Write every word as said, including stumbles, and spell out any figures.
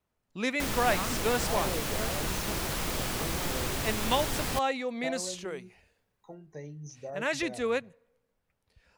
Live in grace, verse one. And multiply your ministry. And as you do it,